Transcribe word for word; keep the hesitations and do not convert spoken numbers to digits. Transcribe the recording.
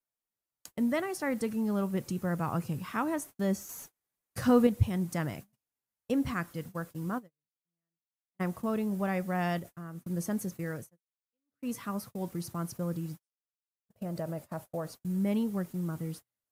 and then I started digging a little bit deeper about, okay, how has this COVID pandemic impacted working mothers? And I'm quoting what I read um, from the Census Bureau. It says, increased household responsibilities the pandemic have forced many working mothers